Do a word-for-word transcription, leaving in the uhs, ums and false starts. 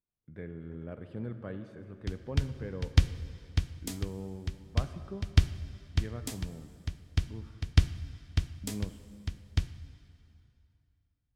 de la región del país es lo que le ponen, pero lo básico lleva como uf, unos